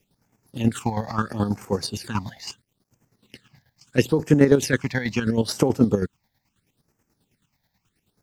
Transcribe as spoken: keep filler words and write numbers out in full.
and for our armed forces families. I spoke to NATO Secretary General Stoltenberg